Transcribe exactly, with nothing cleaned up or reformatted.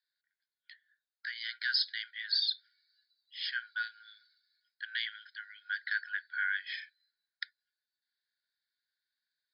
The youngest name is Chambelmo, the name of the Roman Catholic parish.